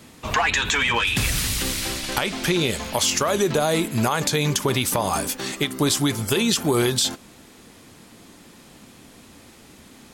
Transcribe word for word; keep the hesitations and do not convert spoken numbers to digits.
Brighter to U A E. eight p.m. Australia Day nineteen twenty-five. It was with these words